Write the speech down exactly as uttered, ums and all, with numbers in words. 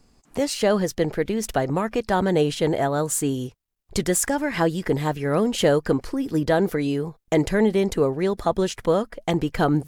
This show has been produced by Market Domination, L L C. To discover how you can have your own show completely done for you and turn it into a real published book and become